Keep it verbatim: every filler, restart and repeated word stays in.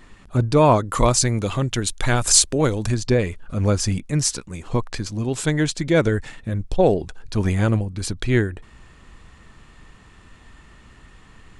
A dog crossing the hunter's path spoiled his day, unless he instantly hooked his little fingers together and pulled till the animal disappeared.